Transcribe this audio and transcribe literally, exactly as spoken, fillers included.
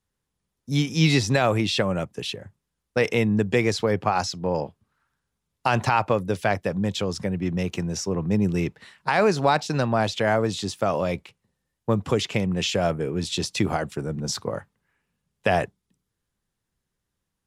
you, you just know he's showing up this year, like in the biggest way possible. On top of the fact that Mitchell is going to be making this little mini leap. I was watching them last year. I always just felt like when push came to shove, it was just too hard for them to score. That